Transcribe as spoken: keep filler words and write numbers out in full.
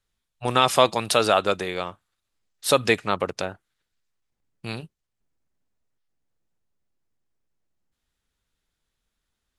मुनाफा कौन सा ज्यादा देगा, सब देखना पड़ता है। हम्म।